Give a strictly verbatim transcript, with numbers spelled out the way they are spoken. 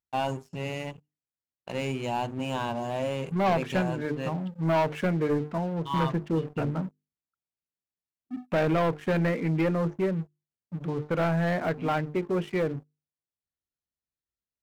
ख्याल से, अरे याद नहीं आ रहा है मैं मेरे ऑप्शन ख्याल दे से। देता हूँ मैं ऑप्शन दे देता हूँ उसमें हाँ से चूज पूछो। करना। पहला ऑप्शन है इंडियन ओशियन, दूसरा है अटलांटिक ओशियन,